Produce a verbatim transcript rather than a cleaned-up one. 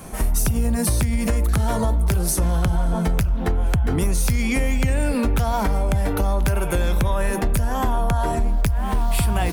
Seni сүйдейт қалап тұрса, мен сүйейін қалай, қалдырды ғой талай.